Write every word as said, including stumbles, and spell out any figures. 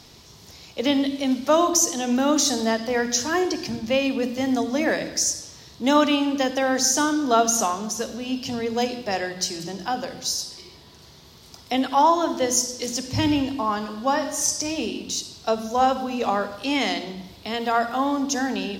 It in, invokes an emotion that they are trying to convey within the lyrics, noting that there are some love songs that we can relate better to than others. And all of this is depending on what stage of love we are in and our own journey